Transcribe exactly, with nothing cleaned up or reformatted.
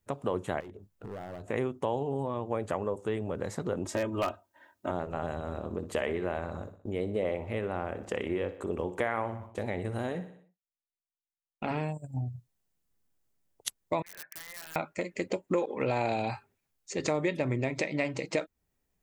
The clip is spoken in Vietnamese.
tốc độ chạy là, là cái yếu tố quan trọng đầu tiên mà để xác định xem là à, là mình chạy là nhẹ nhàng hay là chạy cường độ cao chẳng hạn như thế. À, còn cái cái tốc độ là sẽ cho biết là mình đang chạy nhanh chạy chậm.